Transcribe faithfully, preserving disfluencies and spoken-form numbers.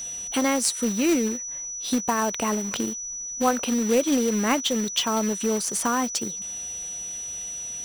And as for you," he bowed gallantly, "one can readily imagine the charm of your society."